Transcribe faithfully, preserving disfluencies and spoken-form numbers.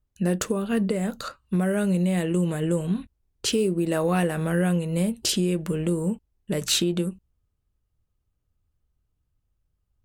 Latwok adek ma rangine alum alum tye i wi lawala ma rangine tye bulu lacido.